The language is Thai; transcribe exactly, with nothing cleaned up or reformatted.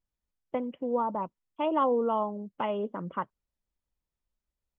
เป็นทัวร์แบบให้เราลองไปสัมผัส